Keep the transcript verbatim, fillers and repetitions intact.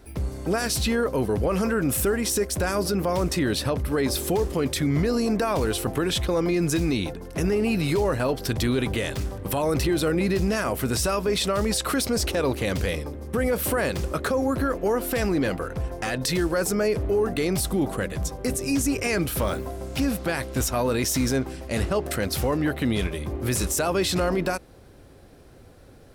Last year, over one hundred thirty-six thousand volunteers helped raise four point two million dollars for British Columbians in need, and they need your help to do it again. Volunteers are needed now for the Salvation Army's Christmas Kettle campaign. Bring a friend, a coworker, or a family member. Add to your resume or gain school credits. It's easy and fun. Give back this holiday season and help transform your community. Visit salvation army dot com.